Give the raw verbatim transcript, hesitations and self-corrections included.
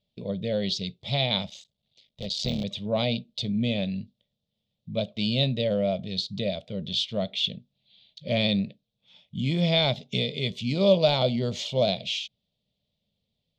or there is a path that seemeth right to men, but the end thereof is death or destruction. And you have, if you allow your flesh